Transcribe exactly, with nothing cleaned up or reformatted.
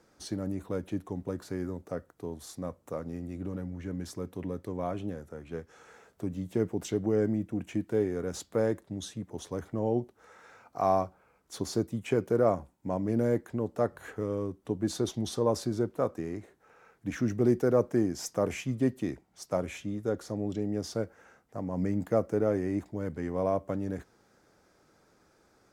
si na nich léčit komplexy, no tak to snad ani nikdo nemůže myslet tohleto vážně. Takže to dítě potřebuje mít určitý respekt, musí poslechnout. A co se týče teda maminek, no tak to by ses musela si zeptat jich. Když už byly teda ty starší děti starší, tak samozřejmě se ta maminka, teda jejich moje bývalá paní nech